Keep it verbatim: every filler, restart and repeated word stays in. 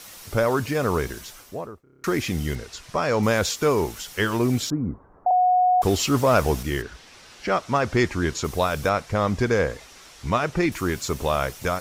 power generators, water filtration units, biomass stoves, heirloom seeds, survival gear. Shop my patriot supply dot com today. my patriot supply dot com